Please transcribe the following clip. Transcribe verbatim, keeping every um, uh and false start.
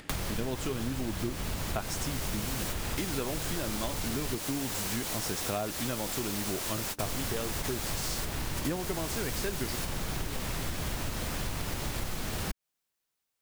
une aventure niveau deux par Steve Bean. Et nous avons finalement le retour du dieu ancestral, une aventure de niveau un par Miguel Curtis. Et on va commencer avec celle que je